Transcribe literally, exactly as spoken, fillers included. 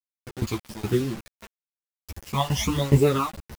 çok güzel değil mi? Şu an şu manzara